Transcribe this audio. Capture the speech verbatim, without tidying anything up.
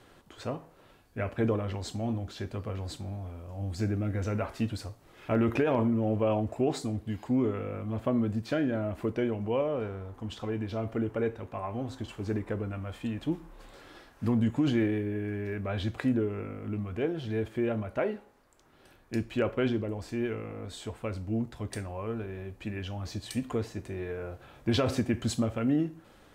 tout ça. Et après, dans l'agencement, donc chez Top Agencement, euh, on faisait des magasins d'arty, tout ça. À Leclerc, on va en course, donc du coup, euh, ma femme me dit, tiens, il y a un fauteuil en bois, euh, comme je travaillais déjà un peu les palettes auparavant, parce que je faisais les cabanes à ma fille et tout. Donc du coup, j'ai bah, j'ai pris le, le modèle, je l'ai fait à ma taille, et puis après, j'ai balancé euh, sur Facebook, Rock'n'Roll, et puis les gens, ainsi de suite, quoi. C'était, euh, déjà, c'était plus ma famille.